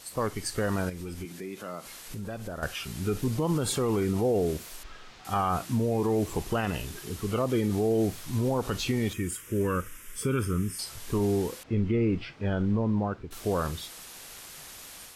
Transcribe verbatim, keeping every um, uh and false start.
start experimenting with big data in that direction. That would not necessarily involve uh, more role for planning. It would rather involve more opportunities for citizens to engage in non-market forums.